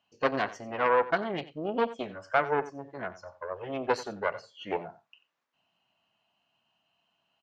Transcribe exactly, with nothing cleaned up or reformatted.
Стагнация мировой экономики негативно сказывается на финансовом положении государств-членов.